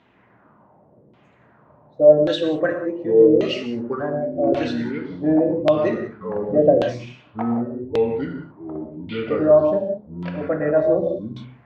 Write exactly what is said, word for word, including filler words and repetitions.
So I'm just opening the Q T A and uh, just viewing how the data is. To the option, open data source.